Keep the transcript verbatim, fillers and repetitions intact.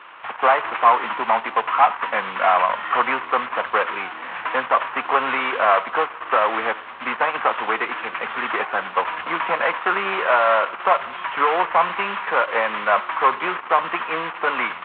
slice the file into multiple parts and uh, produce them separately. Then subsequently, uh, because uh, we have designed in such a way that it can actually be assembled, you can actually uh, start draw something and uh, produce something instantly.